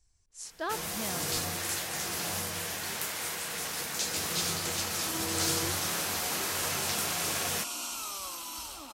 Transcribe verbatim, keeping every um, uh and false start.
Stop him!